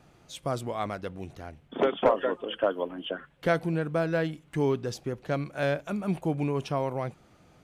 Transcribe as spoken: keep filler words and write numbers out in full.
سپاس بۆ ئامادەبوونتان. کاک هونەربا لای تۆ دەست پێ بکەم. ئەم ئەم کۆبوونەوە چاوەڕوان